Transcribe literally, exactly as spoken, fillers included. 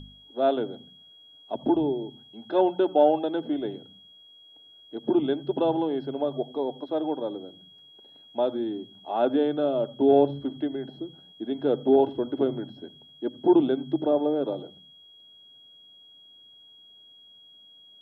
రాలేదండి. అప్పుడు ఇంకా ఉంటే బాగుండనే ఫీల్ అయ్యారు. ఎప్పుడు లెంత్ ప్రాబ్లం ఈ సినిమాకి ఒక్క ఒక్కసారి కూడా రాలేదండి. మాది ఆది అయినా టూ అవర్స్ ఫిఫ్టీ మినిట్స్, ఇది ఇంకా టూ అవర్స్ ట్వంటీ ఫైవ్ మినిట్సే. ఎప్పుడు లెంత్ ప్రాబ్లమే రాలేదు.